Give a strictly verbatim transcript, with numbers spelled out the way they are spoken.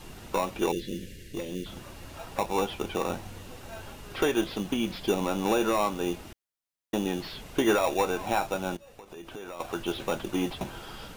bronchioles and lungs, upper respiratory. Traded some beads to him, and later on the Indians figured out what had happened and what they traded off for just a bunch of beads.